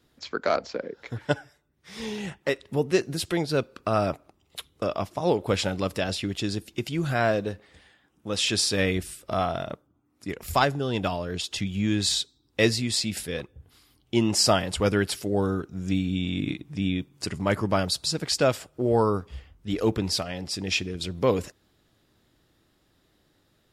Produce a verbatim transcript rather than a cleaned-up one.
for God's sake. it, well, th- this brings up uh, a follow-up question I'd love to ask you, which is if, if you had, let's just say, uh, you know, five million dollars to use as you see fit in science, whether it's for the the sort of microbiome specific stuff or the open science initiatives or both,